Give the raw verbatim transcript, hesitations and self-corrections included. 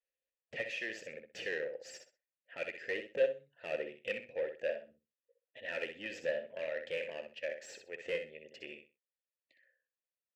textures and materials, how to create them, how to import them, and how to use them on our game objects within Unity.